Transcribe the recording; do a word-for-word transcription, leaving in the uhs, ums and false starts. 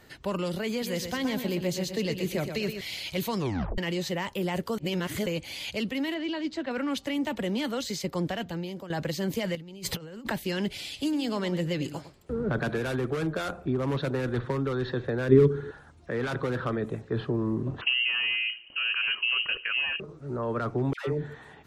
por los reyes de España, Felipe sexto y Leticia Ortiz. El fondo escenario será el Arco de Majete. El primer edil ha dicho que habrá unos treinta premiados y se contará también con la presencia del ministro de Educación, Íñigo Méndez de Vigo. La Catedral de Cuenca, y vamos a tener de fondo de ese escenario el Arco de Jamete, que es un, una obra cumbre